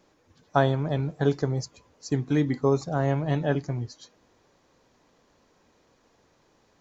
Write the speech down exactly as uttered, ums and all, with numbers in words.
I am an alchemist simply because I am an alchemist.